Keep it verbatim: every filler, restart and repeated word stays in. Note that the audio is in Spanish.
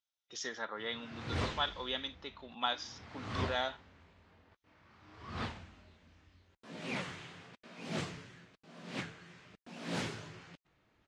que se desarrolla en un mundo normal, obviamente con más cultura